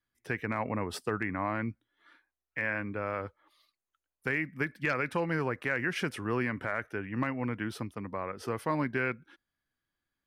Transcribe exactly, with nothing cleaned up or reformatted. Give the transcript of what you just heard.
taken out when I was thirty-nine. And uh, they, they, yeah, they told me, they're like, yeah, your shit's really impacted. You might want to do something about it. So I finally did.